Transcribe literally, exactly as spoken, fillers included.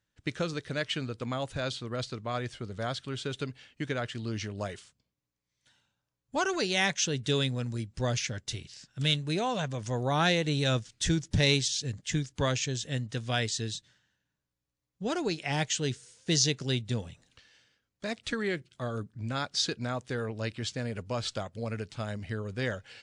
because of the connection that the mouth has to the rest of the body through the vascular system, you could actually lose your life. What are we actually doing when we brush our teeth? I mean, we all have a variety of toothpastes and toothbrushes and devices. What are we actually physically doing? Bacteria are not sitting out there like you're standing at a bus stop one at a time here or there.